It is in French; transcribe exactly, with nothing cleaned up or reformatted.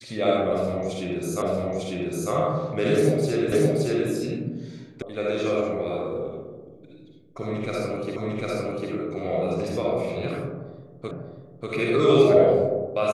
Qui a à son fichier dessin, son fichier dessin, mais l'essentiel, l'essentiel ici, il a déjà genre, euh, communication, qui communication, qui comment l'histoire va finir. Ok, heureusement.